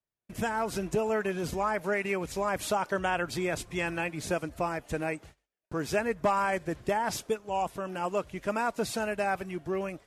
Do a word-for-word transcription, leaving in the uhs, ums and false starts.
thousand Dillard. It is live radio. It's live Soccer Matters, E S P N ninety-seven point five tonight. Presented by the Daspit Law Firm. Now, look, you come out to Senate Avenue Brewing,